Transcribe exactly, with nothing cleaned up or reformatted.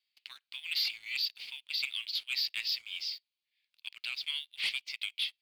part bonus series focusing on Swiss S M Es. Aber das mal auf Schweizerdeutsch.